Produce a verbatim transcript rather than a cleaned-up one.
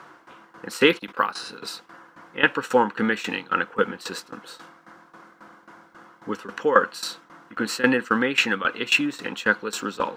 and safety processes, and perform commissioning on equipment systems. With reports, you can send information about issues and checklist results.